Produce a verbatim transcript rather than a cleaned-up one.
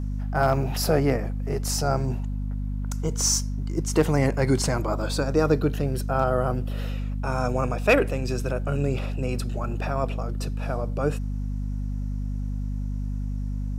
Um, so yeah, it's um, it's it's definitely a, a good soundbar though. So the other good things are, um, uh, one of my favourite things is that it only needs one power plug to power both